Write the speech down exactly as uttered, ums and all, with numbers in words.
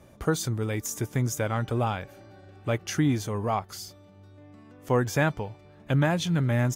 person relates to things that aren't alive, like trees or rocks. For example, imagine a man